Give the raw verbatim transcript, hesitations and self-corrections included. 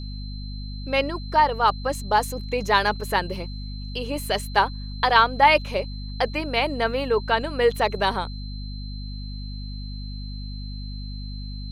ਮੈਨੂੰ ਘਰ ਵਾਪਸ ਬੱਸ ਉੱਤੇ ਜਾਣਾ ਪਸੰਦ ਹੈ। ਇਹ ਸਸਤਾ, ਆਰਾਮਦਾਇਕ ਹੈ ਅਤੇ ਮੈਂ ਨਵੇਂ ਲੋਕਾਂ ਨੂੰ ਮਿਲ ਸਕਦਾ ਹਾਂ।